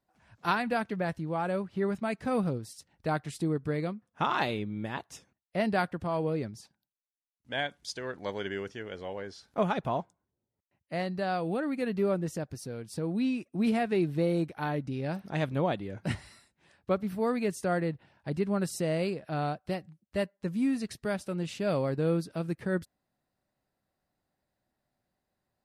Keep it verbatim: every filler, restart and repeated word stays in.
I'm Doctor Matthew Watto, here with my co-hosts, Doctor Stuart Brigham. Hi, Matt. And Doctor Paul Williams. Matt, Stuart, lovely to be with you, as always. Oh, hi, Paul. And uh, what are we going to do on this episode? So we, we have a vague idea. I have no idea. But before we get started, I did want to say uh, that, that the views expressed on this show are those of the Curbs